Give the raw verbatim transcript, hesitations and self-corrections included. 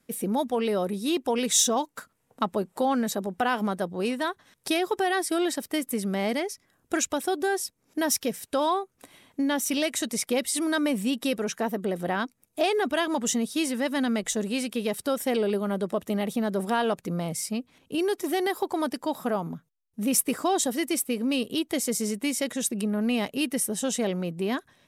θυμώ, πολύ οργή, πολύ σοκ από εικόνες, από πράγματα που είδα και έχω περάσει όλες αυτές τις μέρες προσπαθώντας να σκεφτώ, να συλλέξω τις σκέψεις μου, να είμαι δίκαιη προς κάθε πλευρά. Ένα πράγμα που συνεχίζει βέβαια να με εξοργίζει και γι' αυτό θέλω λίγο να το πω από την αρχή, να το βγάλω από τη μέση, είναι ότι δεν έχω κομματικό χρώμα. Δυστυχώς αυτή τη στιγμή, είτε σε συζητήσεις έξω στην κοινωνία, είτε στα social media,